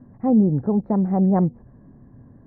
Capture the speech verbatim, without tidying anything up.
hai nghìn không trăm hai mươi lăm.